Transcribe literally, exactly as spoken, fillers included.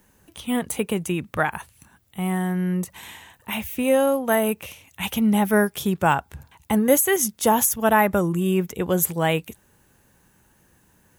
I can't take a deep breath, and I feel like I can never keep up. And this is just what I believed it was like.